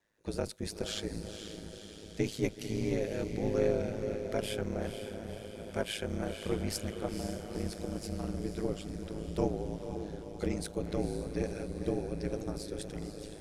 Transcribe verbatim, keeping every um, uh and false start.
козацької старшини. Тих, які були першими, першими провісниками українського національного відродження, того довгого українського довгого дев'ятнадцятого століття.